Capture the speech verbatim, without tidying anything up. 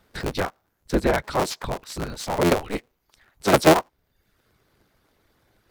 特价，这在 Costco 是少有的。这招